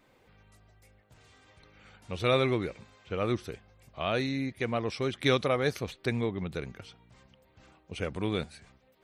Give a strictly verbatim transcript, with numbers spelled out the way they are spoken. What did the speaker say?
No será del gobierno, será de usted. Ay, qué malos sois, que otra vez os tengo que meter en casa. O sea, prudencia.